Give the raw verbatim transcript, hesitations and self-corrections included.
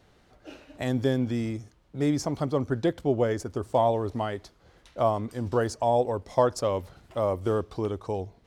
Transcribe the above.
and then the maybe sometimes unpredictable ways that their followers might um, embrace all or parts of, of their political